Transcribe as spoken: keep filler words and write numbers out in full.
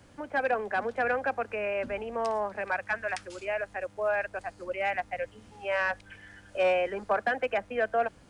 Mucha bronca, mucha bronca porque venimos remarcando la seguridad de los aeropuertos, la seguridad de las aerolíneas, eh, lo importante que ha sido todos los